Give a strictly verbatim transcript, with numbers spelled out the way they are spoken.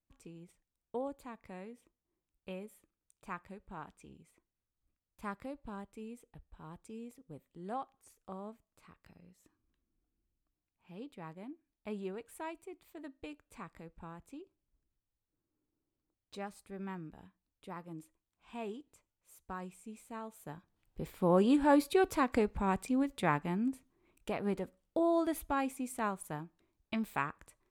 Parties or tacos is taco parties. Taco parties are parties with lots of tacos. Hey Dragon, are you excited for the big taco party? Just remember, dragons hate spicy salsa. Before you host your taco party with dragons, get rid of all the spicy salsa. In fact,